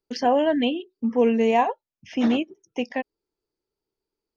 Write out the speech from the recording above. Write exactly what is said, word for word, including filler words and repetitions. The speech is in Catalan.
Qualsevol anell booleà finit té característiques.